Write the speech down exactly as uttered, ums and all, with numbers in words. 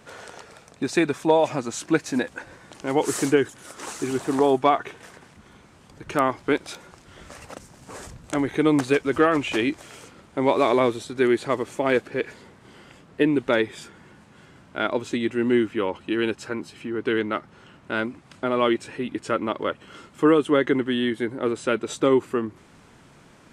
you'll see the floor has a split in it. Now what we can do is we can roll back the carpet and we can unzip the ground sheet, and what that allows us to do is have a fire pit in the base. Uh, obviously you'd remove your, your inner tents if you were doing that, um, and allow you to heat your tent that way. For us, we're going to be using, as I said, the stove from